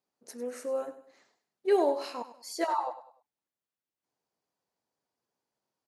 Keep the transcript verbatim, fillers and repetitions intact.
怎么说，又好笑